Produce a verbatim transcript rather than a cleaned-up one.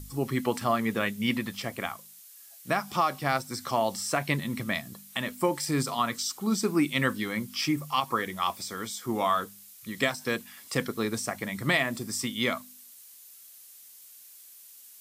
multiple people telling me that I needed to check it out. That podcast is called Second in Command, and it focuses on exclusively interviewing chief operating officers who are, you guessed it, typically the second in command to the C E O.